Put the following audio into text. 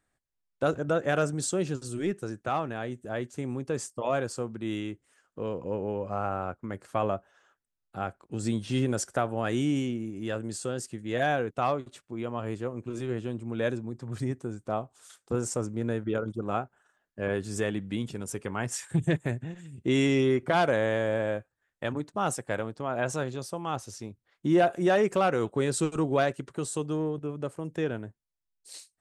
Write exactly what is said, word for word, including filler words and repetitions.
Da- da- Eram as missões jesuítas e tal, né? Aí, aí tem muita história sobre o, o- o- a, como é que fala? A- os indígenas que estavam aí e as missões que vieram e tal. E, tipo, ia uma região, inclusive região de mulheres muito bonitas e tal. Todas essas minas aí vieram de lá. É, Gisele Bündchen, não sei o que mais. E, cara, é, é muito massa, cara. É muito massa. Essa região são massa, assim. E, a- e aí, claro, eu conheço o Uruguai aqui porque eu sou do, do- da fronteira, né?